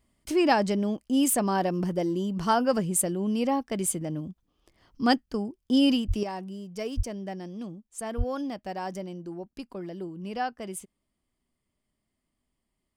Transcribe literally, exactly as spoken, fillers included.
ಪೃಥ್ವಿರಾಜನು ಈ ಸಮಾರಂಭದಲ್ಲಿ ಭಾಗವಹಿಸಲು ನಿರಾಕರಿಸಿದನು, ಮತ್ತು ಈ ರೀತಿಯಾಗಿ ಜೈಚಂದನನ್ನು ಸರ್ವೋನ್ನತ ರಾಜನೆಂದು ಒಪ್ಪಿಕೊಳ್ಳಲು ನಿರಾಕರಿಸಿದನು.